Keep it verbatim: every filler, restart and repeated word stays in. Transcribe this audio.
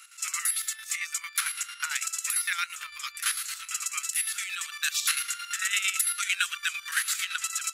know about this? Who you know with this shit? Hey, who you know with them bricks? Who you know with them